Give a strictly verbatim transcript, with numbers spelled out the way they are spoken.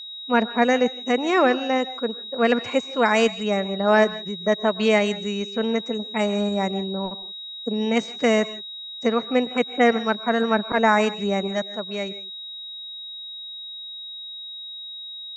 مرحلة للتانية، ولا كنت ولا بتحسوا عادي يعني لو ده ده طبيعي، دي سنة الحياة يعني انه الناس ت- تروح من حتة من مرحلة لمرحلة عادي يعني ده الطبيعي؟